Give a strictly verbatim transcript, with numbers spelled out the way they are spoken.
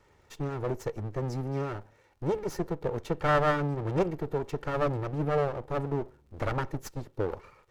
velice intenzivně a někdy si toto očekávání, nebo někdy toto očekávání nabývalo opravdu dramatických poloh.